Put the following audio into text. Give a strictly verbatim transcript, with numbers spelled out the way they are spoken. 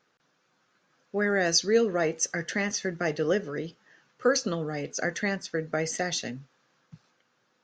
Whereas real rights are transferred by delivery, personal rights are transferred by cession.